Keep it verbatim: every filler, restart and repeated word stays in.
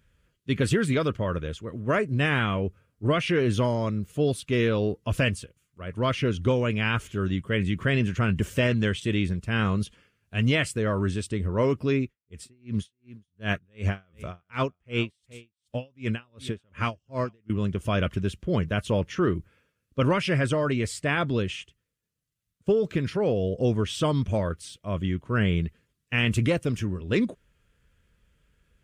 Because here's the other part of this. Right now, Russia is on full-scale offensive, right? Russia is going after the Ukrainians. The Ukrainians are trying to defend their cities and towns. And yes, they are resisting heroically. It seems that they have uh, outpaced all the analysis of how hard they'd be willing to fight up to this point. That's all true. But Russia has already established full control over some parts of Ukraine, and to get them to relinquish